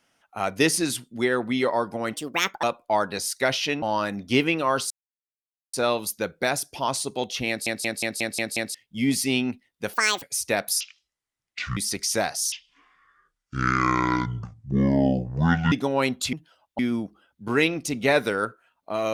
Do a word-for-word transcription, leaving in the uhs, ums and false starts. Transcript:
Uh, this is where we are going to wrap up our discussion on giving ourselves the best possible chance, chance, chance, chance, chance, chance, chance using the five steps to success. And we're really going to bring together uh,